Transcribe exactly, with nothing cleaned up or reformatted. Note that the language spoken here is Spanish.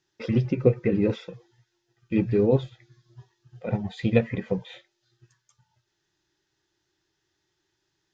estilístico es LibreOS para Mozilla Firefox.